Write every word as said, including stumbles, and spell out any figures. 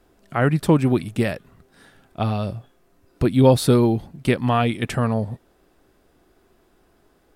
I already told you what you get. Uh, but you also get my eternal